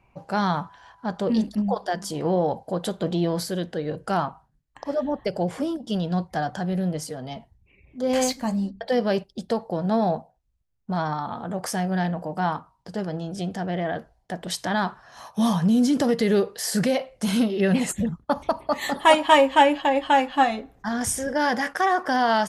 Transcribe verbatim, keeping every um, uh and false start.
とか、あと、いとこうんうん。たちをこうちょっと利用するというか、子供ってこう雰囲気に乗ったら食べるんですよね。で、確かに。例えばい、いとこの、まあ、ろくさいぐらいの子が、例えば人参食べられたとしたら、わあ、人参食べてる、すげえって言うんですよ。はいはいはいはいはいはい。さすが、だからか、